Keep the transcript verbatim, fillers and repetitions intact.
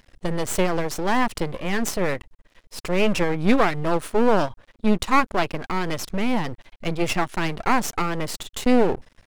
Then the sailors laughed and answered, "Stranger, you are no fool. You talk like an honest man, and you shall find us honest too.